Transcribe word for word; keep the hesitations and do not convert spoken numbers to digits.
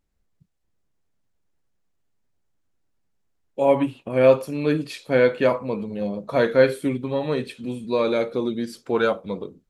Abi hayatımda hiç kayak yapmadım ya. Kaykay sürdüm ama hiç buzla alakalı bir spor yapmadım.